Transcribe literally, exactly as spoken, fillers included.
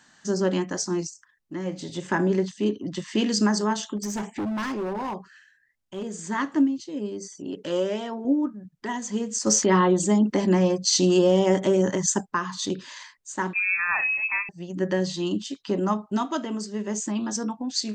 as orientações, né, de, de família, de, fi, de filhos, mas eu acho que o desafio maior é exatamente esse, é o das redes sociais, é a internet, é, é essa parte, sabe, da vida da gente, que não, não podemos viver sem, mas eu não consigo